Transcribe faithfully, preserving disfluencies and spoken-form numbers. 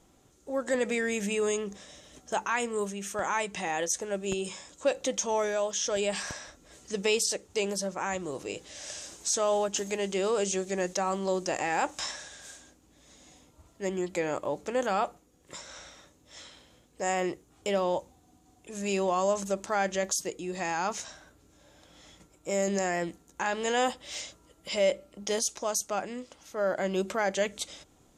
we're going to be reviewing the iMovie for iPad. It's going to be a quick tutorial, show you the basic things of iMovie. So what you're going to do is you're going to download the app, then you're going to open it up, then it'll view all of the projects that you have, and then I'm going to hit this plus button for a new project.